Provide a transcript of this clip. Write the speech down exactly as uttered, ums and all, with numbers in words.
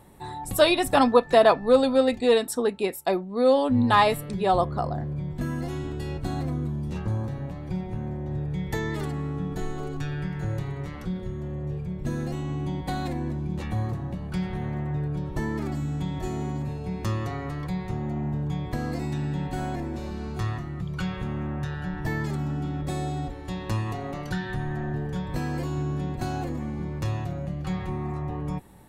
So you're just going to whip that up really, really good until it gets a real nice yellow color.